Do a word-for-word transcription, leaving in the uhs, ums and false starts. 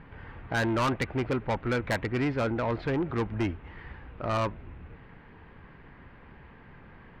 and non-technical popular categories, and also in Group D. Uh,